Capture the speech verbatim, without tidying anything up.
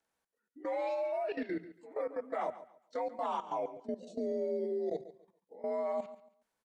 น้อยทำไมเป็นแบบเจ้าบ่าวคูคู